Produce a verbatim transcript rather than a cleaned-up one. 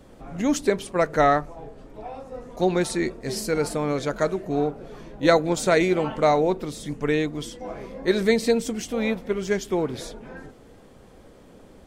De uns tempos para cá, como esse, essa seleção ela já caducou e alguns saíram para outros empregos, eles vêm sendo substituídos pelos gestores.